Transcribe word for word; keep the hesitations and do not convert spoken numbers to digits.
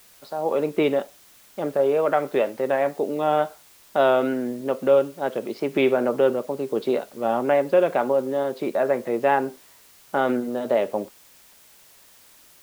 Xã hội LinkedIn ạ. Em thấy có đang tuyển, thế là em cũng, ơ, ờm, nộp đơn, à, chuẩn bị xê vê và nộp đơn vào công ty của chị ạ. Và hôm nay em rất là cảm ơn, ơ, chị đã dành thời gian, ờm, để phỏng